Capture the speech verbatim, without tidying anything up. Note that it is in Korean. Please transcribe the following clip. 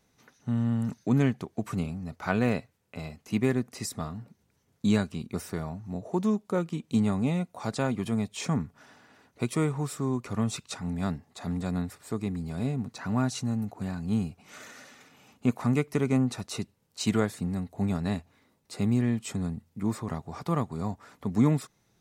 음, 오늘 또 오프닝 네, 발레의 디베르티스망 이야기였어요. 뭐 호두까기 인형의 과자 요정의 춤, 백조의 호수 결혼식 장면, 잠자는 숲속의 미녀의 뭐 장화시는 고양이, 이 관객들에겐 자칫 지루할 수 있는 공연에 재미를 주는 요소라고 하더라고요. 또 무용수